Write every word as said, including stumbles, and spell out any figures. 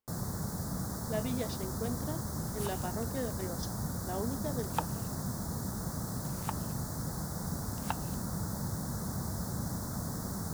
La villa se encuentra en la parroquia de Riosa, la única del pueblo.